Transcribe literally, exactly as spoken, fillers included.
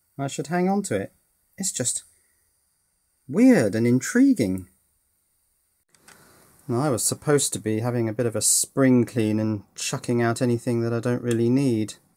I should hang on to it. It's just weird and intriguing. I was supposed to be having a bit of a spring clean and chucking out anything that I don't really need.